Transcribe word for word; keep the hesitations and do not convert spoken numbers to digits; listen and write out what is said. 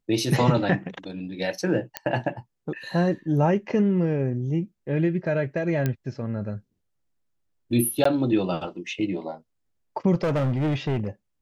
Beşi sonradan bölündü gerçi de. Ha, Lycan mı? Li- Öyle bir karakter gelmişti sonradan. Hüsyan mı diyorlardı, bir şey diyorlardı. Kurt adam gibi bir şeydi.